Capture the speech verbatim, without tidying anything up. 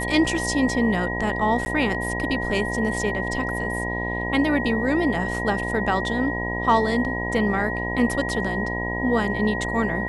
It's interesting to note that all France could be placed in the state of Texas, and there would be room enough left for Belgium, Holland, Denmark, and Switzerland, one in each corner.